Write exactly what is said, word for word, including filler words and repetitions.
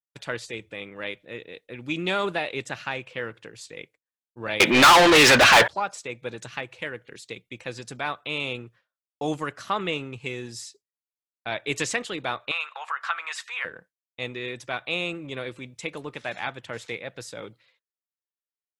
avatar state thing, right? It, it, we know that it's a high character stake, right? Not only is it a high plot stake, but it's a high character stake because it's about Aang overcoming his. Uh, it's essentially about Aang overcoming his fear, and it's about Aang. You know, if we take a look at that avatar state episode,